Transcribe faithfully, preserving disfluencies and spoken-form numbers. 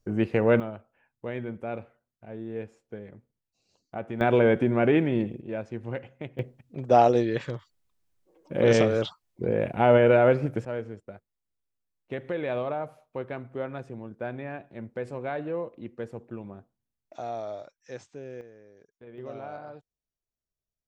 Pues dije, bueno, voy a intentar ahí este atinarle de Tin Marín y, y así fue. Dale, viejo. Pues a ver. Este, a ver, a ver si te sabes esta. ¿Qué peleadora fue campeona simultánea en peso gallo y peso pluma? Ah, este. Te digo la- las